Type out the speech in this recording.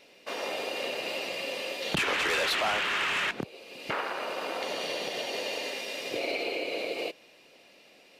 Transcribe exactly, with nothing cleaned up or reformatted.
two oh three, that's fine.